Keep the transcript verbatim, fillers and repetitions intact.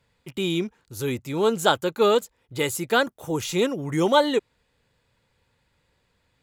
Team जैतिवंत जातकच जेसिकान खोशेन उडयो मारल्यो.